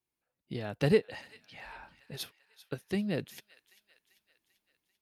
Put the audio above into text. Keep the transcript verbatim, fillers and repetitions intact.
Yeah, that it yeah, it's the thing that f